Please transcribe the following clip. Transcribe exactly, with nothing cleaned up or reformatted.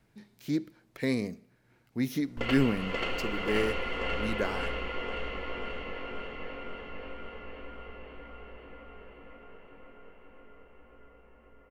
Keep paying. We keep doing till the day we die.